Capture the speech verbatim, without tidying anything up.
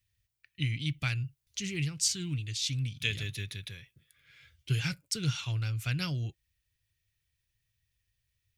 与一般，就是有点像刺入你的心里一样。对对对对对，对他这个好难翻。那我